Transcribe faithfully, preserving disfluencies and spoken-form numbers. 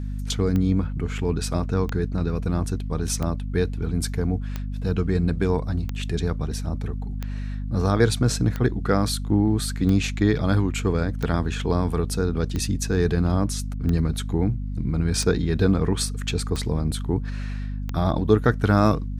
Střelením došlo desátého května devatenáct set padesát pět, Vilinskému v té době nebylo ani padesát čtyři roku. Na závěr jsme si nechali ukázku z knížky Anny Hulčové, která vyšla v roce dva tisíce jedenáct v Německu. Jmenuje se Jeden Rus v Československu. A autorka, která